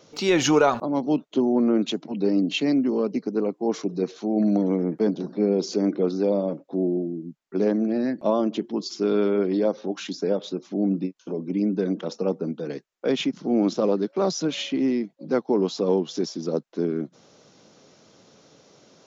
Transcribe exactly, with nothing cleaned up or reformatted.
Ție, Jura? Am avut un început de incendiu, adică de la coșul de fum, pentru că se încălzea cu lemne, a început să ia foc și să iasă fum dintr-o grindă încastrată în perete. A ieșit fumul în sala de clasă și de acolo s-au sesizat